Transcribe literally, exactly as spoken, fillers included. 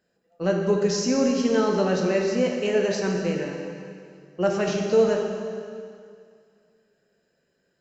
L'advocació original de l'església era de Sant Pere. L'afegitó de